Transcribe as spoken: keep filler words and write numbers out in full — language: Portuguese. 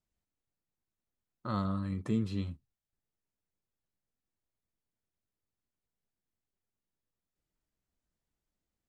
Ah, entendi.